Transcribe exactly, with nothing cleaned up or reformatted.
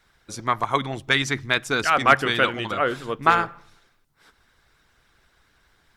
zeg maar, we houden ons bezig met uh, ja, het maakt er verder niet uit. Wat, maar... Uh...